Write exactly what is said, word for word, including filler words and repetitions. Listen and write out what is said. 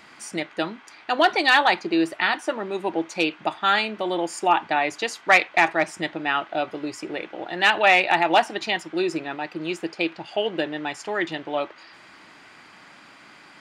snipped them. And one thing I like to do is add some removable tape behind the little slot dies just right after I snip them out of the Lucy label. And that way I have less of a chance of losing them. I can use the tape to hold them in my storage envelope.